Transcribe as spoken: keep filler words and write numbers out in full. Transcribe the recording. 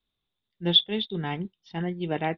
Després d'un any s'han alliberat